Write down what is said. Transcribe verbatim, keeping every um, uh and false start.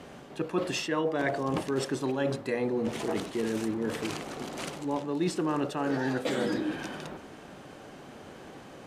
to put the shell back on first because the leg's dangling to sort of get everywhere for the least amount of time they're interfering.